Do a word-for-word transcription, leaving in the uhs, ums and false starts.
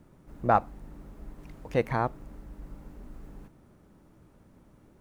แบบโอเคครับ